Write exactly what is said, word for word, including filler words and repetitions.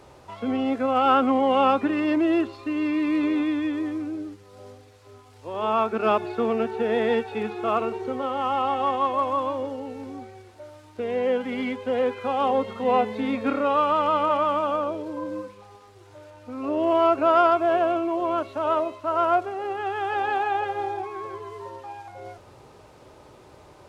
Smigano agrimisi, agrapsun ceci sarsnau, Felite caut quati graus, luoga del nuas altaves.